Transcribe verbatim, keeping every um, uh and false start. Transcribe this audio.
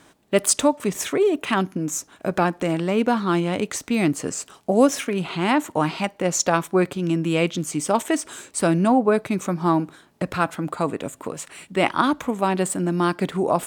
Let's talk with three accountants about their labor hire experiences. All three have or had their staff working in the agency's office, so no working from home, apart from COVID, of course. There are providers in the market who offer